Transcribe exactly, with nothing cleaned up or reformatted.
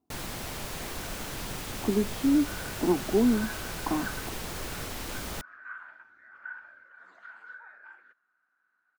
Включи другую сказку.